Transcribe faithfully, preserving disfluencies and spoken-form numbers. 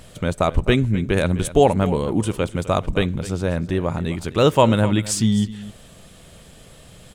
med at starte på bænken. Han blev spurgt, om han var utilfreds med at starte på bænken, og så sagde han, det var han ikke så glad for, men han ville ikke sige